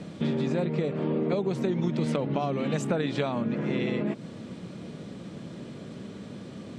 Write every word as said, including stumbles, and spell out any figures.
Dizer que eu gostei muito de São Paulo nesta região e